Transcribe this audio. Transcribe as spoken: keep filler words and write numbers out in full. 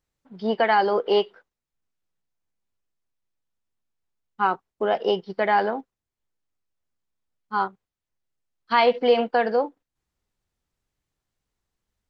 घी का डालो एक। हाँ पूरा एक घी का डालो। हाँ हाई फ्लेम कर दो।